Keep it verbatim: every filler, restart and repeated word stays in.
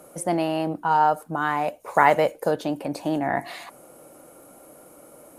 is the name of my private coaching container.